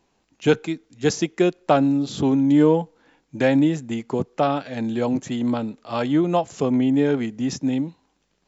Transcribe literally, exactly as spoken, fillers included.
Jessica Tan Soon Neo, Denis D'Cotta and Leong Chee Mun are you not familiar with these names